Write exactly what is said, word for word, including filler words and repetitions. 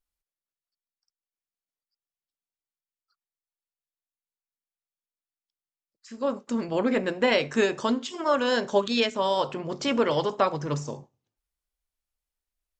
그건 좀 모르겠는데, 그 건축물은 거기에서 좀 모티브를 얻었다고 들었어.